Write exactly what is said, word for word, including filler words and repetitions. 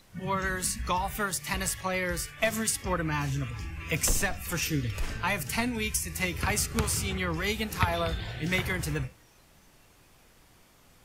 Boarders, golfers, tennis players, every sport imaginable, except for shooting. I have ten weeks to take high school senior Reagan Tyler and make her into the